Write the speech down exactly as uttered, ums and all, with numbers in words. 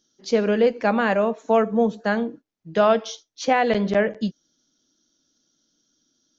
Chevrolet Camaro, Ford Mustang, Dodge Challenger y